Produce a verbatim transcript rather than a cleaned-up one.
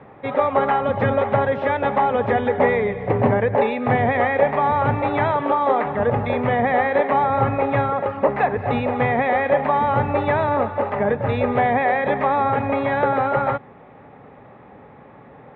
को मना लो चलो दर्शन पालो चल के, करती मेहरबानियां माँ करती मेहरबानियां, करती मेहरबानियां करती मेहरबानियां।